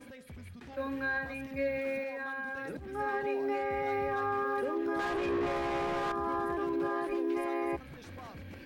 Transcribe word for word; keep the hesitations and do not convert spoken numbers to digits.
Tungaringe, tungaringe, tungaringe, tungaringe.